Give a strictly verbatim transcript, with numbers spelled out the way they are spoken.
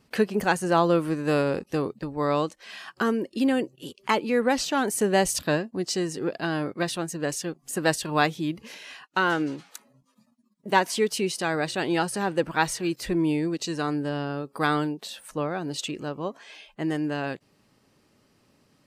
cooking classes all over the, the, the world. Um, you know, at your restaurant Sylvestre, which is, uh, Restaurant Sylvestre, Sylvestre Wahid, um, that's your two-star restaurant. You also have the Brasserie Tremieux, which is on the ground floor, on the street level. And then the